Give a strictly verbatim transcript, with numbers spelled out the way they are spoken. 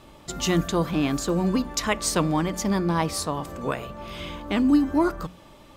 Gentle hand, so when we touch someone, it's in a nice, soft way. And we work